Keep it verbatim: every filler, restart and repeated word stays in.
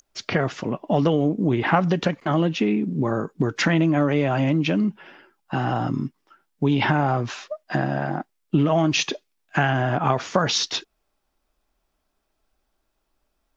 careful. Although we have the technology, we're we're training our A I engine. Um, we have uh, launched uh, our first